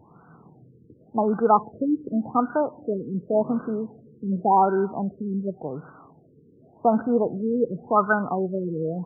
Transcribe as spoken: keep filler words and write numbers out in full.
May you give us peace and comfort through uncertainties, anxieties, and times of grief. Thank you that you are sovereign over it all.